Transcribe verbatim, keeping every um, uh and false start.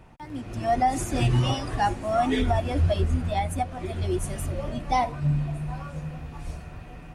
Transmitió la serie en Japón y varios países de Asia por televisión satelital.